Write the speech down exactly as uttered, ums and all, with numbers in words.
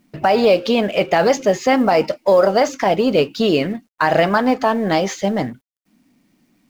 epaiekin eta beste zenbait ordezkarirekin harremanetan naiz hemen.